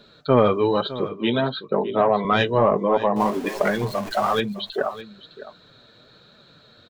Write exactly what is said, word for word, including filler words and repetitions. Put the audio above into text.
de dues turbines que usaven l'aigua de dos ramals diferents del canal industrial.